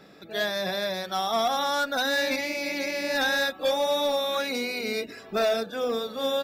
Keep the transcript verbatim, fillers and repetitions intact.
कहना नहीं है कोई